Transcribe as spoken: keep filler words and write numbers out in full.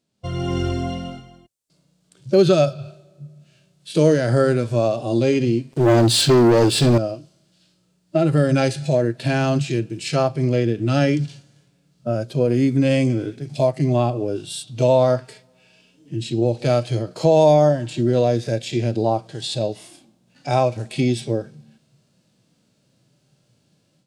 There was a story I heard of a, a lady once who was in a not a very nice part of town. She had been shopping late at night, uh, toward evening. The, the parking lot was dark, and she walked out to her car, and she realized that she had locked herself out. Her keys were